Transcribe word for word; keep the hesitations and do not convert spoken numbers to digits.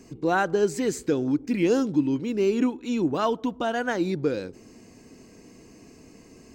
Contempladas estão o Triângulo Mineiro e o Alto Paranaíba.